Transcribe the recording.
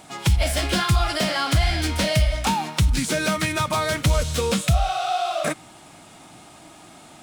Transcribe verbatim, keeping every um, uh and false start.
Es el clamor de la mente. Dicen la mina paga impuestos.